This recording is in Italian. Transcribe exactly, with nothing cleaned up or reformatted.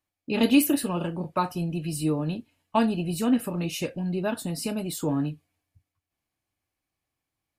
I registri sono raggruppati in divisioni, ogni divisione fornisce un diverso insieme di suoni.